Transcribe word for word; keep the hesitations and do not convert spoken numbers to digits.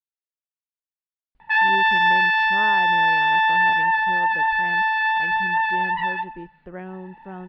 You can then try Mariana for having killed the prince and condemn her to be thrown from